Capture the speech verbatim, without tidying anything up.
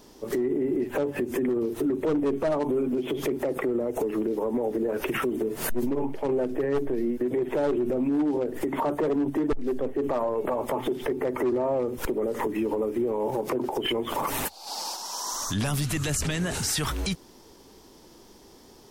Et, et, et ça, c'était le, le point de départ de, de ce spectacle-là, quoi. Je voulais vraiment revenir à quelque chose de, de non prendre la tête, et des messages d'amour et de fraternité de passer par, par, par ce spectacle-là. Que voilà, faut vivre la vie en, en pleine conscience, quoi. L'invité de la semaine sur Hit